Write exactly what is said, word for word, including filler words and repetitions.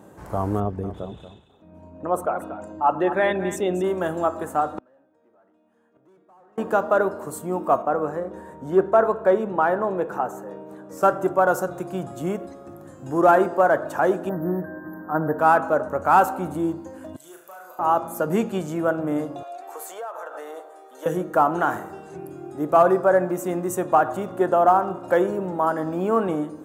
कामना आप देता हूँ। नमस्कार, आप देख रहे हैं एनबीसी हिंदी, मैं हूँ आपके साथ। दीपावली का पर्व खुशियों का पर्व है। ये पर्व कई मायनों में खास है। सत्य पर असत्य की जीत, बुराई पर अच्छाई की जीत, अंधकार पर प्रकाश की जीत। ये पर्व आप सभी की जीवन में खुशियाँ भर दे, यही कामना है। दीपावली पर एनबीसी हिंदी से बातचीत के दौरान कई माननीयों ने